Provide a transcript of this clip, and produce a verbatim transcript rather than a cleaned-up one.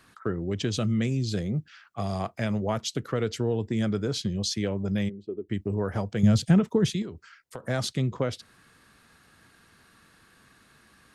crew, which is amazing. Uh, and watch the credits roll at the end of this, and you'll see all the names of the people who are helping us. And of course, you for asking questions.